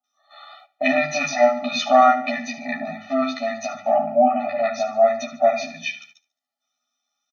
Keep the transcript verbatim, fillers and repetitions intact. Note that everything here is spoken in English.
In this attempt, we describe getting in a first letter from one letter rite of passage.